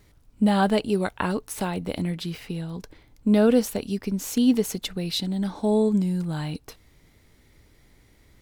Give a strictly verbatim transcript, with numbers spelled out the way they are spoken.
Now that you are outside the energy field, notice that you can see the situation in a whole new light.